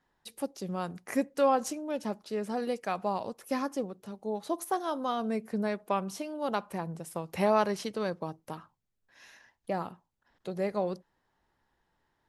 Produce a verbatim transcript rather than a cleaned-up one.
싶었지만 그 또한 식물 잡지에 살릴까 봐 어떻게 하지 못하고 속상한 마음에 그날 밤 식물 앞에 앉아서 대화를 시도해 보았다. 야, 너 내가 어,